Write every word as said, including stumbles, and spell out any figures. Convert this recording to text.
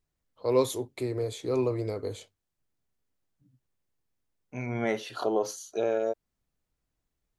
خلاص اوكي ماشي، يلا بينا يا باشا. ماشي خلاص.